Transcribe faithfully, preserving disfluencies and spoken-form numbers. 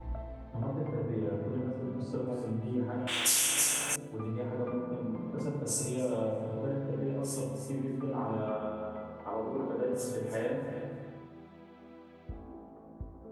مناطق تربية كل مثلا قصة سلبية حاجة ودي حاجة ممكن مثلا، بس هي مجال التربية أثر كتير جدا على على دور المدارس في الحياة.